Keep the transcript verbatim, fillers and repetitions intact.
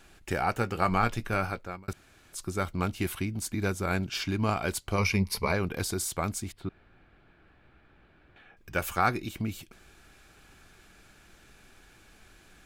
Theaterdramatiker hat damals gesagt, manche Friedenslieder seien schlimmer als Pershing zwei und S S zwanzig. Da frage ich mich,